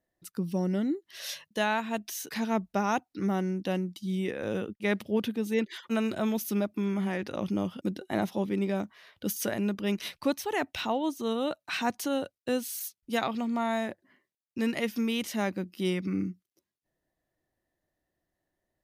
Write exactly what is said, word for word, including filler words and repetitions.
gewonnen. Da hat Kara Bartmann dann die äh, Gelb-Rote gesehen und dann äh, musste Meppen halt auch noch mit einer Frau weniger das zu Ende bringen. Kurz vor der Pause hatte es ja auch nochmal einen Elfmeter gegeben.